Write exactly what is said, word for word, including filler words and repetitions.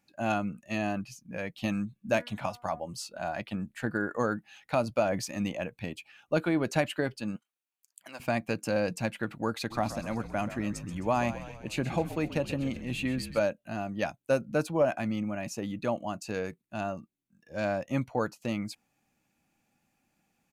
um, and uh, can that can cause problems. Uh, it can trigger or cause bugs in the edit page. Luckily, with TypeScript and And the fact that uh, TypeScript works across that network boundary into the U I, it should hopefully catch any issues. But um, yeah, that, that's what I mean when I say you don't want to uh, uh, import things